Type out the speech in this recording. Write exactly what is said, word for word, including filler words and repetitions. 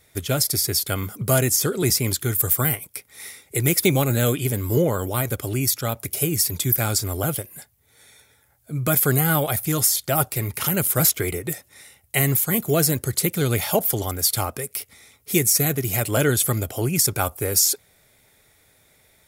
the justice system, but it certainly seems good for Frank. It makes me want to know even more why the police dropped the case in two thousand eleven. But for now, I feel stuck and kind of frustrated. And Frank wasn't particularly helpful on this topic. He had said that he had letters from the police about this.